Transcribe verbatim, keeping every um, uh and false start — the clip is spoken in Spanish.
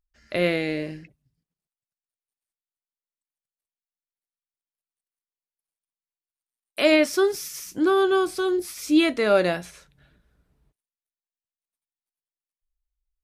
Eh, eh, son, s- no, no, son siete horas.